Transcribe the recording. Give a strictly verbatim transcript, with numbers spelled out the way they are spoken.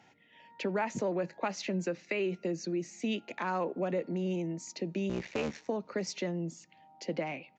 to wrestle with questions of faith as we seek out what it means to be faithful Christians today.